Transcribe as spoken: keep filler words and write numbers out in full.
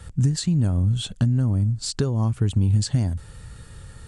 This he knows, and knowing, still offers me his hand.